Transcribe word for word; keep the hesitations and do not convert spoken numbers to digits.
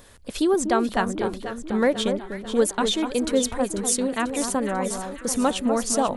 If he was dumbfounded, the merchant, who was ushered into his presence soon after sunrise, was much more so.